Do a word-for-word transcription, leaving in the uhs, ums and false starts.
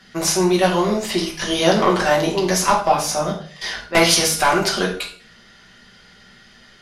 Pflanzen wiederum filtrieren und reinigen das Abwasser, welches dann zurück